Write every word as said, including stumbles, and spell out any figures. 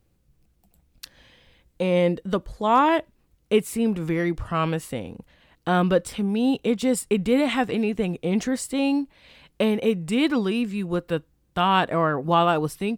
And the plot, it seemed very promising. Um, but to me, it just, it didn't have anything interesting. And it did leave you with the thought, or while I was thinking